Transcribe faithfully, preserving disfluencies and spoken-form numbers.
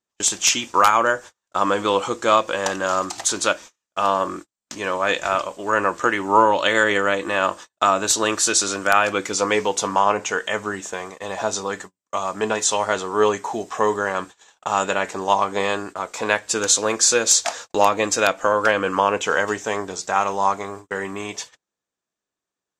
just a cheap router. Um, I'm able to hook up, and um, since I, um, you know, I uh, we're in a pretty rural area right now, uh, this Linksys is invaluable because I'm able to monitor everything, and it has a, like uh, Midnight Solar has a really cool program uh, that I can log in, uh, connect to this Linksys, log into that program, and monitor everything. Does data logging, very neat.